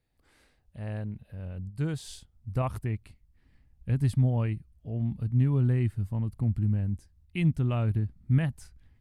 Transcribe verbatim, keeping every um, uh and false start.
En uh, dus dacht ik, het is mooi om het nieuwe leven van het compliment in te luiden met